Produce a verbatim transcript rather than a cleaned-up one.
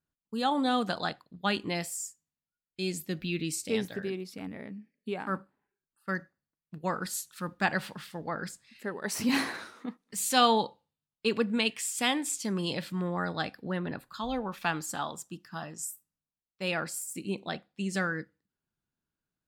we all know that like whiteness is the beauty standard. Is the beauty standard. Yeah. For, for worse, for better, for, for worse. For worse, yeah. So it would make sense to me if more like women of color were femcels because they are see- like these are